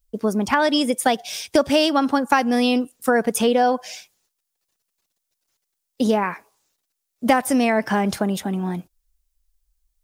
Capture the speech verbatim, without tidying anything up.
people's mentalities. It's like they'll pay one point five million for a potato. Yeah, that's America in twenty twenty-one.